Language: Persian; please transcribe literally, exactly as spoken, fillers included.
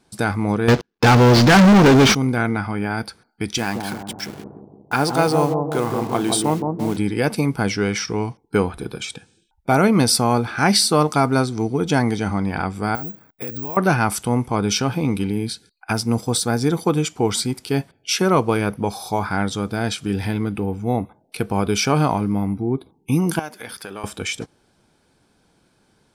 ده مورد دوازده موردشون در نهایت به جنگ ختم شد. از قضا گراهام آلیسون مدیریت این پژوهش رو به عهده داشته. برای مثال هشت سال قبل از وقوع جنگ جهانی اول، ادوارد هفتم پادشاه انگلیس از نخست وزیر خودش پرسید که چرا باید با خواهرزاده‌اش ویلهلم دوم که پادشاه آلمان بود اینقدر اختلاف داشته.